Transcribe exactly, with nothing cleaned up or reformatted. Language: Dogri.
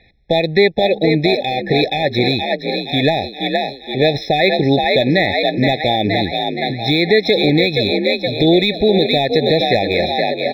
पर्दे पर उनकी आखिरी हाजिरी किला व्यवसायिक रूप कन्नै नाकाम है, जेदे च उनेंगी दोहरी भूमिका च दस्या गया।